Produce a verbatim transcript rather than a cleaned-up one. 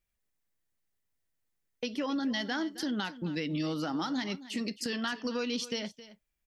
Peki ona neden tırnaklı deniyor o zaman? Hani çünkü tırnaklı böyle işte